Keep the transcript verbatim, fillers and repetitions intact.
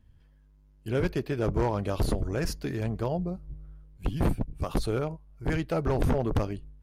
Il avait été d'abord un garçon leste et ingambe, vif, farceur, véritable enfant de Paris.